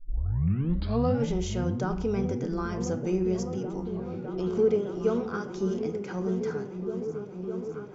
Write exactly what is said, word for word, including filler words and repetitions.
Television show documented the lives of various people, including Yong Ah Kee and Kelvin Tan.